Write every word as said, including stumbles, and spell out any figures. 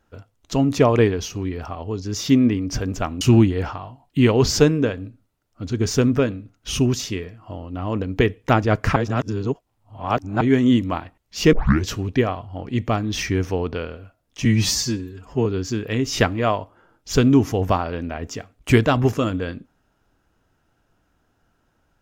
宗教类的书也好，或者是心灵成长书也好，由僧人、呃、这个身份书写、哦、然后能被大家看，他只是说啊，那愿意买，先撇除掉、哦、一般学佛的居士，或者是诶想要深入佛法的人来讲，绝大部分的人